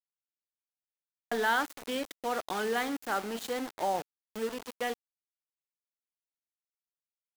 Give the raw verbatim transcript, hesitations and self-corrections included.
The last date for online submission of theoretical